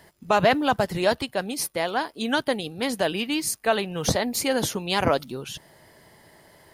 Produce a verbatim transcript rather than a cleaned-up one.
Bevem la patriòtica mistela i no tenim més deliris que la innocència de somiar rotllos.